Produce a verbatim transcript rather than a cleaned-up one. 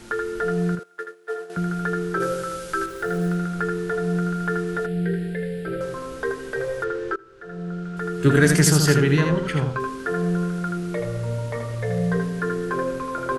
¿Tú crees que eso serviría mucho?